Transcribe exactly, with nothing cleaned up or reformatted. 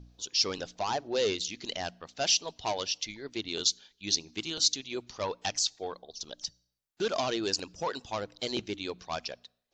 showing the five ways you can add professional polish to your videos using Video Studio Pro X four Ultimate. Good audio is an important part of any video project.